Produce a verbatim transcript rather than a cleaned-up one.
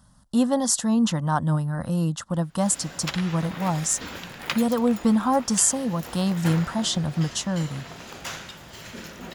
Even a stranger not knowing her age would have guessed it to be what it was, yet it would have been hard to say what gave the impression of maturity.